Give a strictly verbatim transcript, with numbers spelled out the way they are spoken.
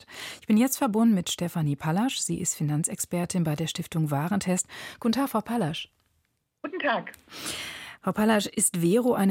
Wirtschaft. Ich bin jetzt verbunden mit Stefanie Pallasch. Sie ist Finanzexpertin bei der Stiftung Warentest. Guten Tag, Frau Pallasch. Guten Tag. Frau Pallasch, ist Vero eine